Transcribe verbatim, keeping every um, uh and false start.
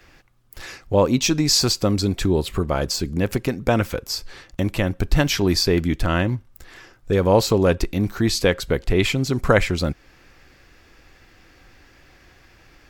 While each of these systems and tools provide significant benefits and can potentially save you time, they have also led to increased expectations and pressures on